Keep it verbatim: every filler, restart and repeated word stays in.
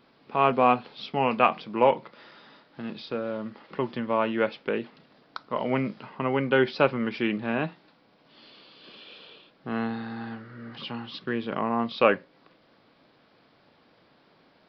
powered by a small adapter block, and it's um, plugged in via U S B. Got a win on a Windows seven machine here. Um, trying to squeeze it on. So